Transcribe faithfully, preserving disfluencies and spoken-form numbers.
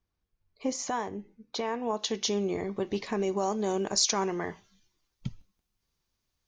His son, Jan Wolter Junior would become a well-known astronomer.